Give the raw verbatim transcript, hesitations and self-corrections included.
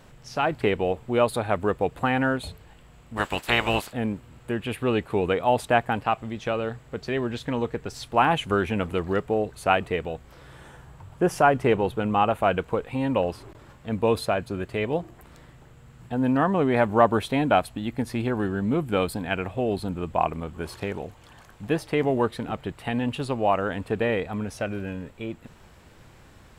Side table, we also have Ripple planners, Ripple tables, and they're just really cool. They all stack on top of each other, but today we're just going to look at the Splash version of the Ripple side table. This side table has been modified to put handles in both sides of the table. And then normally we have rubber standoffs, but you can see here we removed those and added holes into the bottom of this table. This table works in up to ten inches of water, and today I'm going to set it in an eight.